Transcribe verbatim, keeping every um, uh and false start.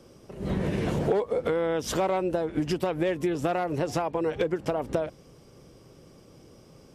O e, sigaranın da vücuda verdiği zararın hesabını öbür tarafta